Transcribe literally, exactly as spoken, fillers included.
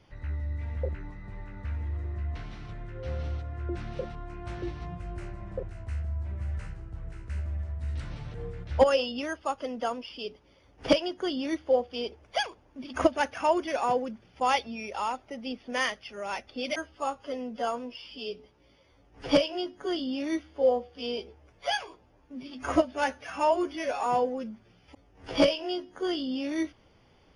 Oi, you're fucking dumb shit. Technically you forfeit, because I told you I would fight you after this match, right kid? You're fucking dumb shit. Technically you forfeit, because I told you I would, technically you